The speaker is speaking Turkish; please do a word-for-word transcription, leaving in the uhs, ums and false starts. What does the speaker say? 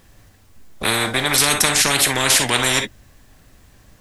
Ee, benim zaten şu anki maaşım bana yet